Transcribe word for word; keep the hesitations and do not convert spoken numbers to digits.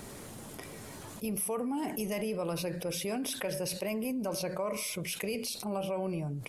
Informa i deriva les actuacions que es desprenguin dels acords subscrits en les reunions.